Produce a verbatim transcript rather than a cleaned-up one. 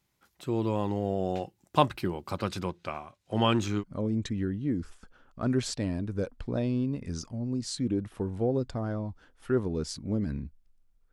ちょうどあのパンプキンを形取ったおまんじゅう。Owing to your youth, understand that playing is only suited for volatile, frivolous women.